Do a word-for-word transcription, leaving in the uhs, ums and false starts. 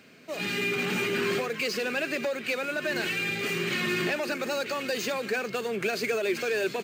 Porque se lo merece, porque vale la pena. Hemos empezado con The Joker, todo un clásico de la historia del pop